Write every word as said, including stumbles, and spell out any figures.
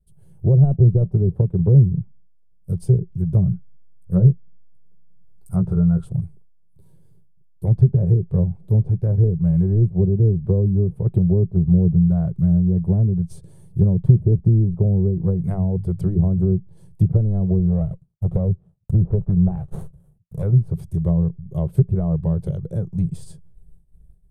What happens after they fucking burn you? That's it. You're done. Right? On to the next one. Don't take that hit, bro. Don't take that hit, man. It is what it is, bro. Your fucking worth is more than that, man. Yeah, granted, it's, you know, two fifty is going rate right now to three hundred, depending on where you're at, okay? three fifty max. At least a fifty dollar, uh, fifty dollar bar tab, at least.